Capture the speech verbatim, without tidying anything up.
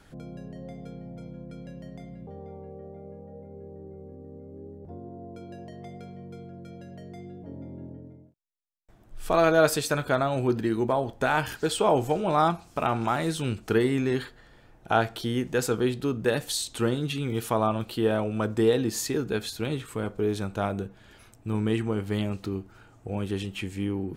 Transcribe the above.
Fala galera, você está no canal Rodrigo Baltar. Pessoal, vamos lá para mais um trailer aqui, dessa vez do Death Stranding. Me falaram que é uma D L C do Death Stranding, que foi apresentada no mesmo evento onde a gente viu